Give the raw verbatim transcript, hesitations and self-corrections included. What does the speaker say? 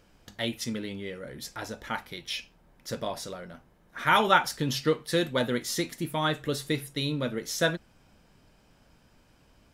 eighty million euros as a package to Barcelona. How that's constructed, whether it's sixty-five plus fifteen, whether it's seventy,